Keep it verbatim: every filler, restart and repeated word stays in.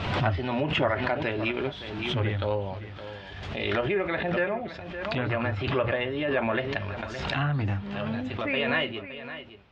haciendo mucho rescate de libros, sobre todo eh, los libros que la gente no usa. Claro. Una enciclopedia ya molesta. Ah, mira. Una enciclopedia sí. nadie tiene.